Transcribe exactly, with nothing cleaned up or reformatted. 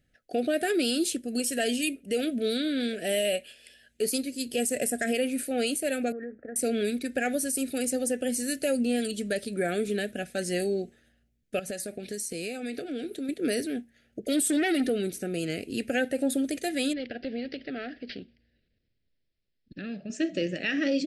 Completamente. Publicidade deu um boom. é, Eu sinto que, que essa, essa carreira de influencer é um bagulho que cresceu muito. E pra você ser influencer, você precisa ter alguém ali de background, né? Pra fazer o processo acontecer. Aumentou muito, muito mesmo. O consumo aumentou muito também, né? E pra ter consumo tem que ter venda. E pra ter venda tem que ter marketing. Não, com certeza. É a raiz